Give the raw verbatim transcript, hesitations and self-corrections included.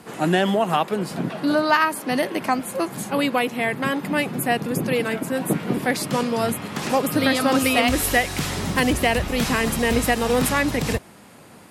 And then what happens? The last minute, they cancelled. A wee white-haired man came out and said there was three announcements. And the first one was, what was the Liam first one? Was Liam sick. was sick. And he said it three times, and then he said another one, so I'm thinking it